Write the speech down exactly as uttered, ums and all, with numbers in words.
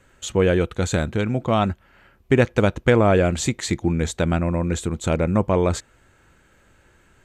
Svoja, jotka sääntöjen mukaan pidättävät pelaajan siksi, kunnes tämän on onnistunut saada nopallas.